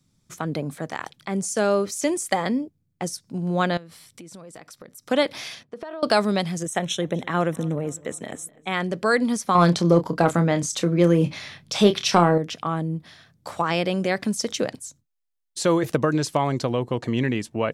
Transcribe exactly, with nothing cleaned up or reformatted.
funding for that. And so since then, as one of these noise experts put it, the federal government has essentially been out of the noise business. And the burden has fallen to local governments to really take charge on quieting their constituents. So if the burden is falling to local communities, what